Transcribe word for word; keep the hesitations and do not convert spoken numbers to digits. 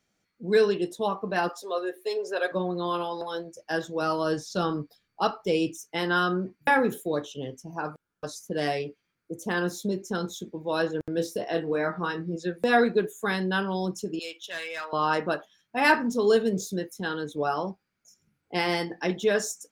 really to talk about some other things that are going on online, as well as some updates. And I'm very fortunate to have us today the town of Smithtown supervisor, Mister Ed Wareheim. He's a very good friend, not only to the H A L I, but I happen to live in Smithtown as well. And I just